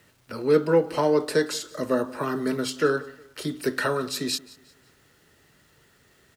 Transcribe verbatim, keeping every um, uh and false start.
The liberal politics of our Prime Minister keep the currency